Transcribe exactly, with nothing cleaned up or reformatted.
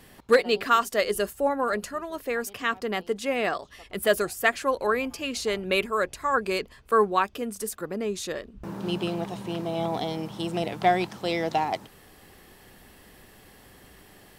Brittany Costa is a former internal affairs captain at the jail and says her sexual orientation made her a target for Watkins discrimination. Me being with a female, and he's made it very clear that